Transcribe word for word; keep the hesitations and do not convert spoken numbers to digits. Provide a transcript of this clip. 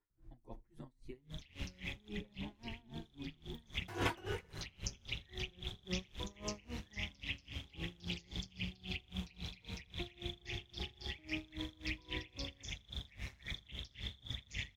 encore plus ancienne.